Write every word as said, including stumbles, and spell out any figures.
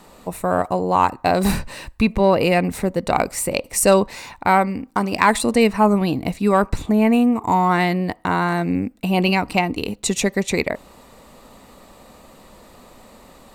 for a lot of people and for the dog's sake. So um, on the actual day of Halloween, if you are planning on um, handing out candy to trick-or-treater,